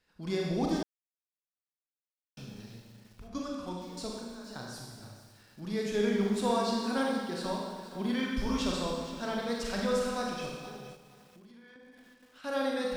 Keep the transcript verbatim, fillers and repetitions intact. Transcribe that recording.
우리의 모든 복음은 거기에서 끝나지 않습니다. 우리의 죄를 용서하신 하나님께서 우리를 부르셔서 하나님의 자녀 삼아주셨고 우리를 하나님의